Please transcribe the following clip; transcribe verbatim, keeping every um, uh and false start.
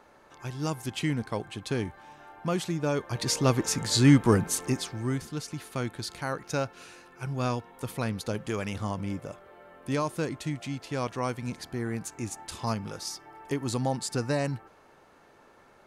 I love the tuna culture too. Mostly though, I just love its exuberance, its ruthlessly focused character, and well, the flames don't do any harm either. The R thirty-two G T R driving experience is timeless. It was a monster then,